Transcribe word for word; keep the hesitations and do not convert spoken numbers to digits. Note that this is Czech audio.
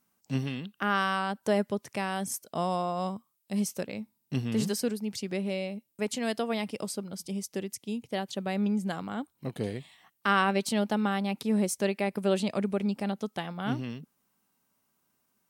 Mm-hmm. A to je podcast o historii. Mm-hmm. Takže to jsou různý příběhy. Většinou je to o nějaké osobnosti historický, která třeba je méně známá. Okay. A většinou tam má nějakýho historika jako vyloženě odborníka na to téma. Mm-hmm.